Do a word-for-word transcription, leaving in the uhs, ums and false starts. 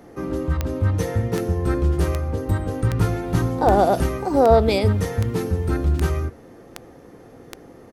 Uh, oh man.